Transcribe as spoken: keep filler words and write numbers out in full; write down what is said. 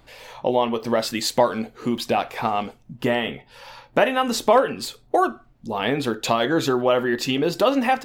along with the rest of the Spartan Hoops dot com gang. Betting on the Spartans, or Lions, or Tigers, or whatever your team is, doesn't have